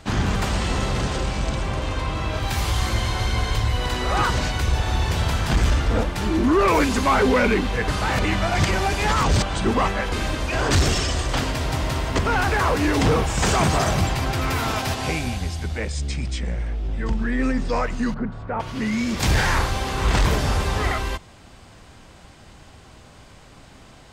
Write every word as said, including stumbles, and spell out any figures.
Ruined my wedding! You better get look out! To my head! Now you will suffer! Pain is the best teacher. You really thought you could stop me?